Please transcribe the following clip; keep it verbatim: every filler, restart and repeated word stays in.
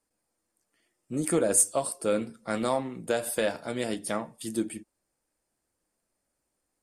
Nicholas Horton, un homme d'affaires américain, vit depuis peu.